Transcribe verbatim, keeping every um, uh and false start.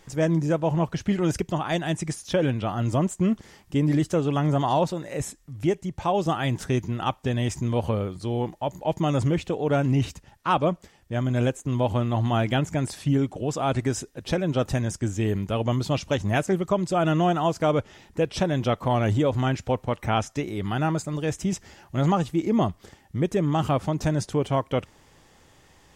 Es werden in dieser Woche noch gespielt und es gibt noch ein einziges Challenger. Ansonsten gehen die Lichter so langsam aus und es wird die Pause eintreten ab der nächsten Woche, so ob, ob man das möchte oder nicht. Aber wir haben in der letzten Woche nochmal ganz, ganz viel großartiges Challenger-Tennis gesehen. Darüber müssen wir sprechen. Herzlich willkommen zu einer neuen Ausgabe der Challenger Corner hier auf meinsportpodcast punkt de. Mein Name ist Andreas Thies und das mache ich wie immer mit dem Macher von tennis tour talk punkt com.